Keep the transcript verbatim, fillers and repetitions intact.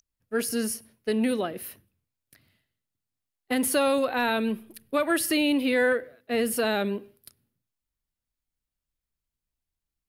versus the new life. And so um, what we're seeing here is um,